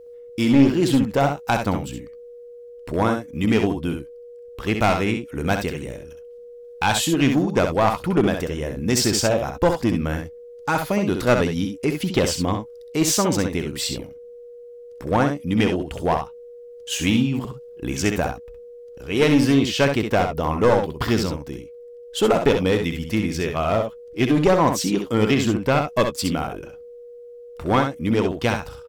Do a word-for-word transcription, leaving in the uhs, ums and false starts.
et les résultats attendus. Point numéro deux. Préparez le matériel. Assurez-vous d'avoir tout le matériel nécessaire à portée de main afin de travailler efficacement et sans interruption. Point numéro trois. Suivre les étapes. Réalisez chaque étape dans l'ordre présenté. Cela permet d'éviter les erreurs et de garantir un résultat optimal. Point numéro quatre.